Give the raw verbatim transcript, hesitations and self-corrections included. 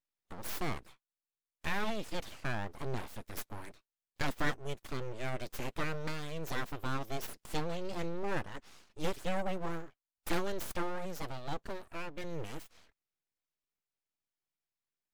Said, I had heard enough at this point. I thought we'd come here to take our minds off of all this killing and murder, yet here we were, telling stories of a local urban myth